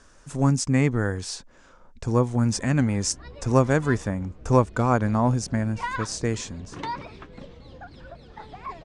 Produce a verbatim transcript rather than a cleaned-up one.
love one's neighbors, to love one's enemies, to love everything, to love God in all his manifestations.